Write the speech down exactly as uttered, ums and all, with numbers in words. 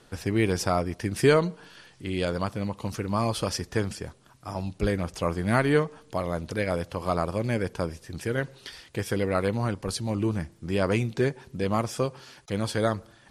recibir esa distinción y además tenemos confirmado su asistencia a un pleno extraordinario para la entrega de estos galardones, de estas distinciones, que celebraremos el próximo lunes, día veinte de marzo, que no serán